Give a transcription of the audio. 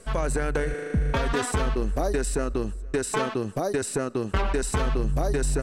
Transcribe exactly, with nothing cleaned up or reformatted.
fazendo aí. Vai descendo, vai descendo, descendo, vai descendo, descendo, vai descendo.